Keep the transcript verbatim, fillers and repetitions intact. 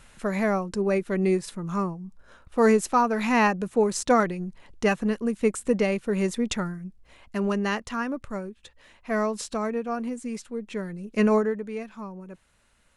for Harold to wait for news from home, for his father had, before starting, definitely fixed the day for his return, and when that time approached, Harold started on his eastward journey in order to be at home at a